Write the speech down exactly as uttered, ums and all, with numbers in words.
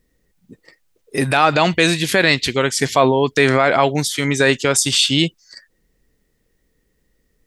E dá, dá um peso diferente. Agora que você falou, teve vari- alguns filmes aí que eu assisti.